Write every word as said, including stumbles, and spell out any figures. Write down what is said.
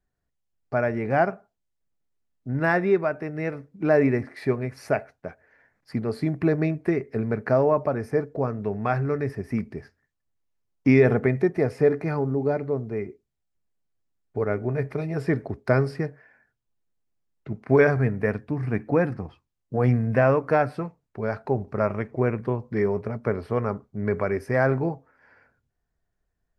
para llegar, nadie va a tener la dirección exacta, sino simplemente el mercado va a aparecer cuando más lo necesites. Y de repente te acerques a un lugar donde, por alguna extraña circunstancia, tú puedas vender tus recuerdos o en dado caso puedas comprar recuerdos de otra persona. Me parece algo